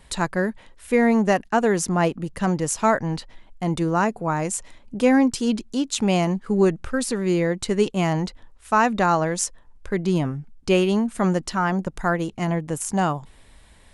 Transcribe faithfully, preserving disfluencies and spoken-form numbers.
Tucker, fearing that others might become disheartened and do likewise, guaranteed each man who would persevere to the end five dollars per diem, dating from the time the party entered the snow.